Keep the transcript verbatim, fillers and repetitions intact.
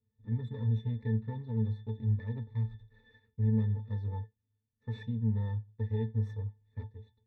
Wir müssen auch nicht häkeln können, sondern das wird ihnen beigebracht, wie man also verschiedene Behältnisse fertigt.